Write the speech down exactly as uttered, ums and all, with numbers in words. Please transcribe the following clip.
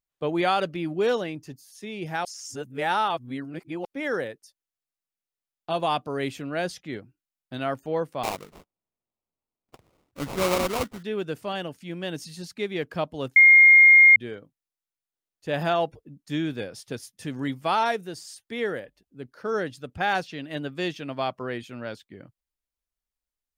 but we ought to be willing to see how the spirit of Operation Rescue and our forefathers. And so what I'd like to do with the final few minutes is just give you a couple of things to do to help do this, to, to revive the spirit, the courage, the passion, and the vision of Operation Rescue.